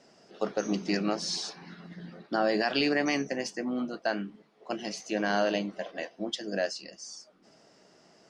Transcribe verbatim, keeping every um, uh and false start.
por permitirnos navegar libremente en este mundo tan congestionado de la internet. Muchas gracias.